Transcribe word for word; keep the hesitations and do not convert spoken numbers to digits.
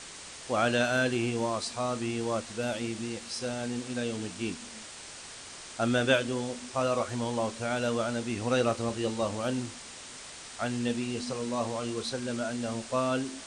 وعلى آله وأصحابه وأتباعه بإحسان إلى يوم الدين. أما بعد، قال رحمه الله تعالى: وعن أبي هريرة رضي الله عنه عن النبي صلى الله عليه وسلم أنه قال: